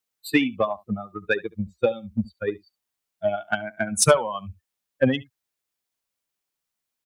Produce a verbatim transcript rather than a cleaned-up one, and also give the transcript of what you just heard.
see vast amounts of data from CERN, from space, uh, and, and so on. And